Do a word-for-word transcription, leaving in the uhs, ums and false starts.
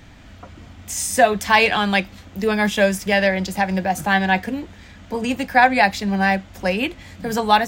so tight on like doing our shows together and just having the best time. And I couldn't believe the crowd reaction when I played. There was a lot of